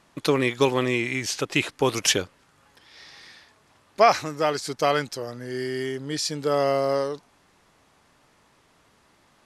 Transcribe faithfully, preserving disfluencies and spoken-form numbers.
talentovani golmani iz tih područja? Pa, da li su talentovani? Mislim da